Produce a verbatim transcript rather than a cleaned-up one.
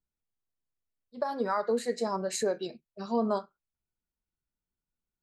一般女二都是这样的设定。然后呢？